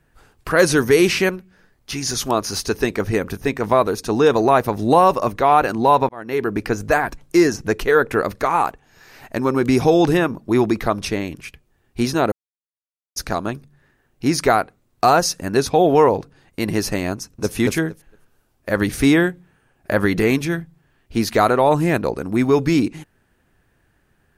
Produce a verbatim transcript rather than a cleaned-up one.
Preservation, Jesus wants us to think of him, to think of others, to live a life of love of God and love of our neighbor, because that is the character of God. And when we behold him, we will become changed. He's not it's coming. He's got us and this whole world in his hands. The future, every fear, every danger, he's got it all handled, and we will be